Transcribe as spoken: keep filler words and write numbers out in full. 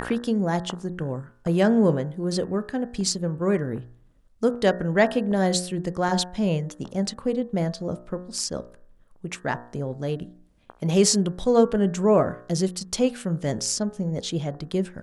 creaking latch of the door. A young woman who was at work on a piece of embroidery looked up and recognized through the glass panes the antiquated mantle of purple silk which wrapped the old lady, and hastened to pull open a drawer as if to take from thence something that she had to give her.